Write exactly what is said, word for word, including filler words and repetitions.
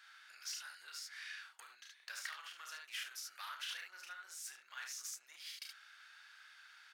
des Landes. Und das kann man schon mal sagen, die schönsten Bahnstrecken des Landes sind meistens nicht